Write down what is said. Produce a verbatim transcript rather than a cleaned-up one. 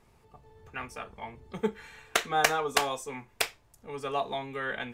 I pronounced that wrong. Man, that was awesome. It was a lot longer and